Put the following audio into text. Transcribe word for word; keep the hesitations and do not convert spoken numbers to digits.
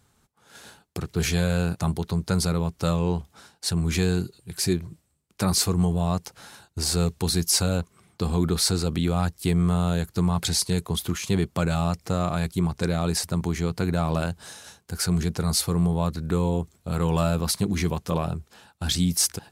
protože tam potom ten zadavatel se může jaksi transformovat z pozice toho, kdo se zabývá tím, jak to má přesně konstrukčně vypadat a, a jaký materiály se tam použijí a tak dále, tak se může transformovat do role vlastně uživatele a říct,